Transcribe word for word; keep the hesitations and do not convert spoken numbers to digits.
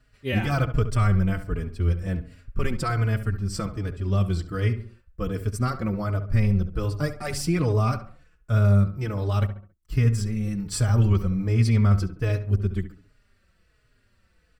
Yeah. You got to put time and effort into it. And putting time and effort into something that you love is great. But if it's not going to wind up paying the bills, I, I see it a lot. Uh, you know, a lot of kids in saddled with amazing amounts of debt with the degree.